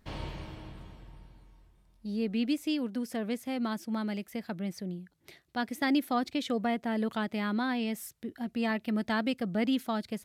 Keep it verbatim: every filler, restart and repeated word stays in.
ये BBC Urdu service है। मासूमा मलिक से खबरें सुनिए। पाकिस्तानी फ़ौज के शोबा ताल्लुकात आमा आई एस पी आर के मुताबिक बड़ी फ़ौज के